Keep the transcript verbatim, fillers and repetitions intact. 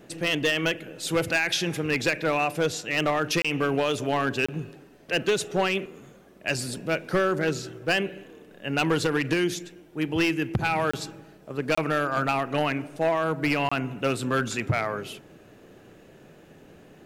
This pandemic, swift action from the Executive Office and our chamber was warranted. At this point, as the curve has bent and numbers have reduced, we believe the powers of the governor are now going far beyond those emergency powers.